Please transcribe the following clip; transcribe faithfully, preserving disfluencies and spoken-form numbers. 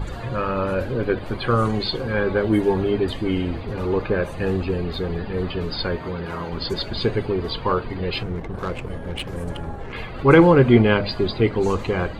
uh, the, the terms uh, that we will need as we uh, look at engines and engine cycle analysis, specifically the spark ignition and the compression ignition engine. What I want to do next is take a look at